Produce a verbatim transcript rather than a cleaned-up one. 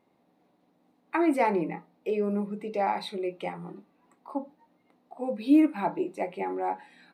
আমি জানি না এই অনুভূতিটা আসলে কেমন, খুব গভীরভাবে যাকে আমরা